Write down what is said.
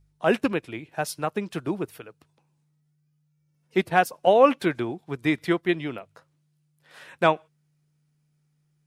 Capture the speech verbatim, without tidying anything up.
ultimately has nothing to do with Philip. It has all to do with the Ethiopian eunuch. Now,